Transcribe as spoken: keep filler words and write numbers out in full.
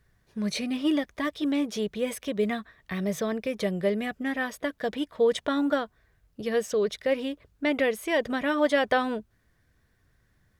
मुझे नहीं लगता कि मैं जी पी एस के बिना अमेज़न के जंगल में अपना रास्ता कभी खोज पाऊँगा। यह सोच कर ही मैं डर से अधमरा हो जाता हूँ।